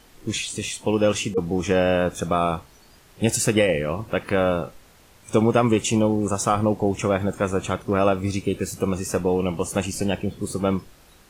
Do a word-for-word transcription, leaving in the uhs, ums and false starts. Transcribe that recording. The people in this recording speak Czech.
už jsi spolu delší dobu, že třeba něco se děje, jo, tak k tomu tam většinou zasáhnou koučové hnedka z začátku, hele, vyříkejte si to mezi sebou, nebo snaží se nějakým způsobem